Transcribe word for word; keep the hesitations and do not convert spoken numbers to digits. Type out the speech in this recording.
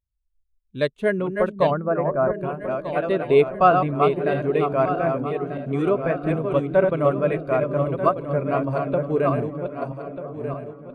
ਲੱਛਣ ਨੂੰ ਭੜਕਾਉਣ ਵਾਲੇ ਕਾਰਕਾਂ ਅਤੇ ਦੇਖਭਾਲ ਦੀ ਮੰਗ ਨਾਲ ਜੁੜੇ ਕਾਰਕਾਂ ਨੂੰ ਨਿਊਰੋਪੈਥੀ ਨੂੰ ਬੱਤਰ ਬਣਾਉਣ ਵਾਲੇ ਕਾਰਕਾਂ ਨੂੰ ਵੱਖ ਕਰਨਾ ਮਹੱਤਵਪੂਰਨ ਹੈ।